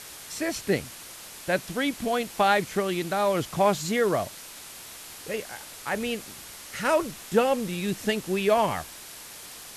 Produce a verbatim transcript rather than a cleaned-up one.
insisting that three point five trillion dollars costs zero. I mean, how dumb do you think we are?